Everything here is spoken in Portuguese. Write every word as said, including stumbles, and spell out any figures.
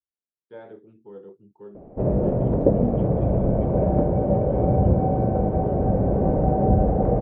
Cara, eu concordo, eu concordo plenamente. E tem uma coisa que eu gosto da